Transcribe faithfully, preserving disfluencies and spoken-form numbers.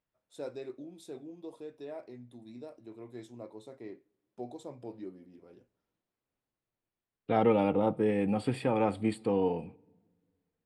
O sea, tener un segundo G T A en tu vida, yo creo que es una cosa que pocos han podido vivir, vaya. Claro, la verdad, eh, no sé si habrás visto